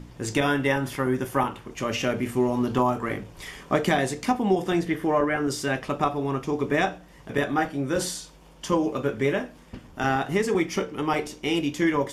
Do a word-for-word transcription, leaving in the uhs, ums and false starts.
is going down through the front, which I showed before on the diagram. Okay, there's a couple more things before I round this uh, clip up I want to talk about, about making this tool a bit better. Uh, here's a wee trick my mate Andy Two Dogs